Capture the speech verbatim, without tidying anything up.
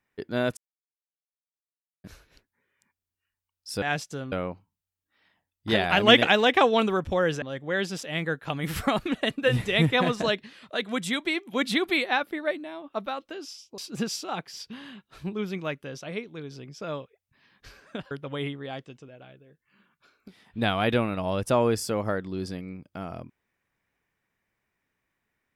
That's so. Asked him. So, yeah, I, I, I like mean, it, I like how one of the reporters like, "Where's this anger coming from?" And then Dan Campbell was like, "Like, would you be would you be happy right now about this? This sucks, losing like this. I hate losing." So, the way he reacted to that either. No, I don't at all. It's always so hard losing. Um,